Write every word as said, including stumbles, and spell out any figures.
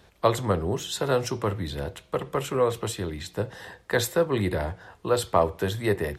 Els menús seran supervisats per personal especialista que establirà les pautes dietètiques.